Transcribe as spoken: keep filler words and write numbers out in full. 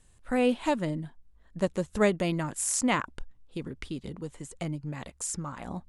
"Pray heaven that the thread may not snap," he repeated with his enigmatic smile.